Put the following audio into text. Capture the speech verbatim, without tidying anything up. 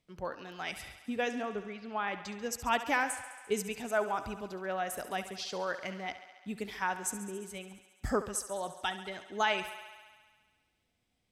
important in life. You guys know the reason why I do this podcast is because I want people to realize that life is short and that you can have this amazing, purposeful, abundant life